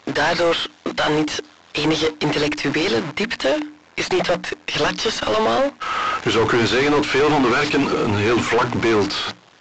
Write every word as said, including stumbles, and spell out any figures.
daardoor dan niet enige intellectuele diepte? Is niet wat gladjes allemaal? Je zou kunnen zeggen dat veel van de werken een heel vlak beeld